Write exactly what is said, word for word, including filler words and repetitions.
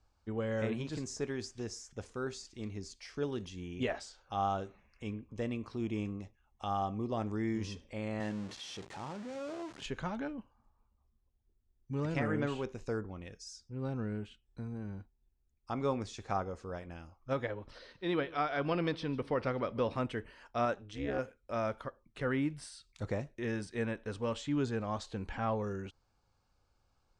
Where and he just, considers this the first in his trilogy. Yes. Uh, in, then including uh, Moulin Rouge mm-hmm. and Chicago. Chicago. Moulin I can't Rouge. remember what the third one is. Moulin Rouge. Uh, I'm going with Chicago for right now. Okay. Well, anyway, I, I want to mention before I talk about Bill Hunter, uh, Gia yeah. uh, Car- Carides. Okay. Is in it as well. She was in Austin Powers.